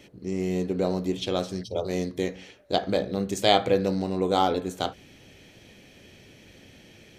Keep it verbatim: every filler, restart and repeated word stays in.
E dobbiamo dircela sinceramente. Eh, beh, non ti stai aprendo un monologale, ti stai